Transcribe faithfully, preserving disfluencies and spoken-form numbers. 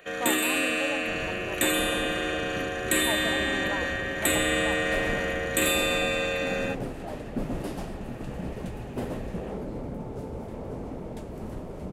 ก่อนหน้านี้ก็ยังเห็นทำตัวใครจะไปรู้ล่ะ